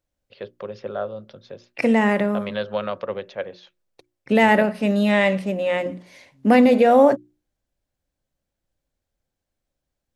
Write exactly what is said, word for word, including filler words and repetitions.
es por ese lado, entonces también Claro, es bueno aprovechar eso. claro, Ujú. genial, genial. Bueno, yo